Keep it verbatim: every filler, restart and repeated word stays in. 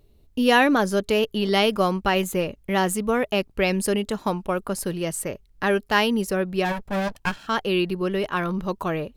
ইয়াৰ মাজতে ইলাই গম পায় যে ৰাজীৱৰ এক প্ৰেমজনিত সম্পৰ্ক চলি আছে আৰু তাই নিজৰ বিয়াৰ ওপৰত আশা এৰি দিবলৈ আৰম্ভ কৰে।